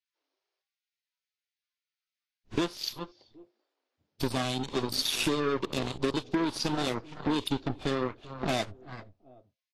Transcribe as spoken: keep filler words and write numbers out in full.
This design is shared, and it is very similar if you compare uh,